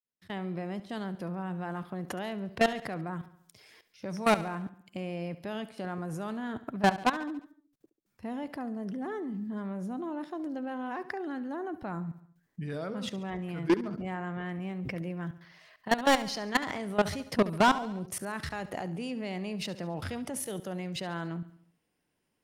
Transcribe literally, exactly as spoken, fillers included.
לכם באמת שנה טובה, ואנחנו נתראה בפרק הבא, שבוע הבא, פרק של אמזונה, והפעם פרק על נדל"ן. אמזונה הולכת לדבר רק על נדל"ן הפעם. יאללה, משהו מעניין. קדימה. יאללה, מעניין, קדימה. חבר'ה, שנה אזרחית טובה ומוצלחת, עדי ויניב, שאתם עורכים את הסרטונים שלנו.